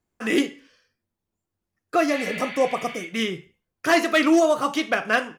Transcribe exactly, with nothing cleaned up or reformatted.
นี้ก็ยังเห็นทำตัวปกติดีใครจะไปรู้ว่าเขาคิดแบบนั้น